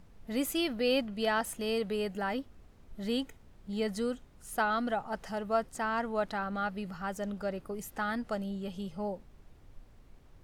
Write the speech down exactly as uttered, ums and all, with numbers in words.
ऋषि वेदव्यासले वेदलाई ऋग, यजुर, साम र अथर्व चारवटामा विभाजन गरेको स्थान पनि यही हो।